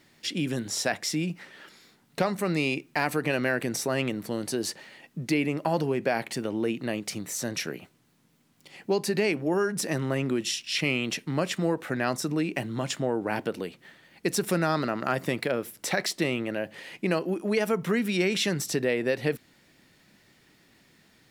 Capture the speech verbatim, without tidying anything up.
even sexy, come from the African-American slang influences dating all the way back to the late nineteenth century. Well, today, words and language change much more pronouncedly and much more rapidly. It's a phenomenon, I think, of texting and, a, you know, we have abbreviations today that have